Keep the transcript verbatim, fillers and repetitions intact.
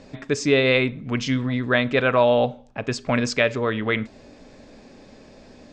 the C A A? Would you re-rank it at all at this point of the schedule? Or are you waiting?